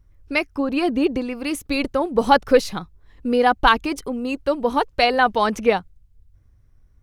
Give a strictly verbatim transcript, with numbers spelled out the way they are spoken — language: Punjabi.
ਮੈਂ ਕੋਰੀਅਰ ਦੀ ਡਿਲੀਵਰੀ ਸਪੀਡ ਤੋਂ ਬਹੁਤ ਖੁਸ਼ ਹਾਂ। ਮੇਰਾ ਪੈਕੇਜ ਉਮੀਦ ਤੋਂ ਬਹੁਤ ਪਹਿਲਾਂ ਪਹੁੰਚ ਗਿਆ!